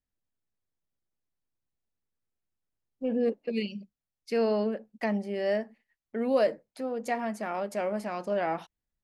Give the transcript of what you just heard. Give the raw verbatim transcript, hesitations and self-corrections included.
对对对，就感觉如果就加上假如假如说想要做点儿